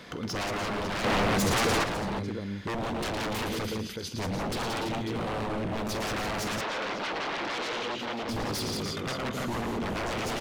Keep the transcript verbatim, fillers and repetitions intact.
und sagen, die dann festlegen.